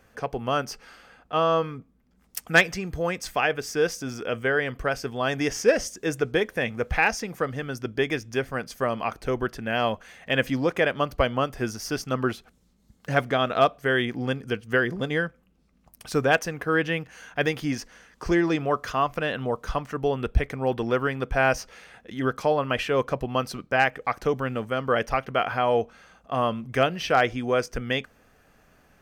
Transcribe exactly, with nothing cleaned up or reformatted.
couple months. Um, nineteen points, five assists is a very impressive line. The assists is the big thing. The passing from him is the biggest difference from October to now. And if you look at it month by month, his assist numbers have gone up. Very lin- they're very linear. So that's encouraging. I think he's clearly more confident and more comfortable in the pick and roll delivering the pass. You recall on my show a couple months back, October and November, I talked about how um, gun shy he was to make